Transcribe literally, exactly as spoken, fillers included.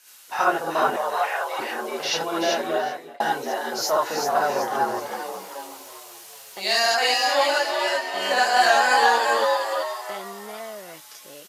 سبحانك اللهم وبحمدك أشهد أن لا إله إلا أنت أستغفرك وأتوب إليك. يا أيها الذين آمنوا